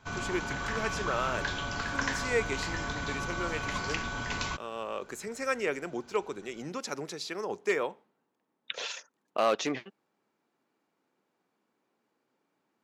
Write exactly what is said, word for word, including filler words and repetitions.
소식을 듣긴 하지만 현지에 계시는 분들이 설명해 주시는 어, 그 생생한 이야기는 못 들었거든요. 인도 자동차 시장은 어때요? 아, 지금